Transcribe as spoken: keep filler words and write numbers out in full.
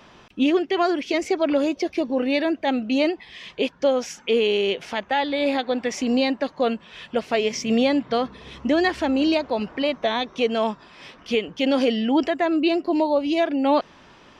Y es un tema de urgencia por los hechos que ocurrieron también, estos eh, fatales acontecimientos con los fallecimientos de una familia completa que nos, que, que nos enluta también como gobierno.